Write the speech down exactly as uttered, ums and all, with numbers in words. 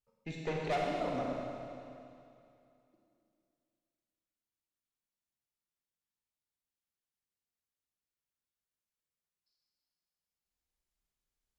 Hiç denk geldi mi onlara?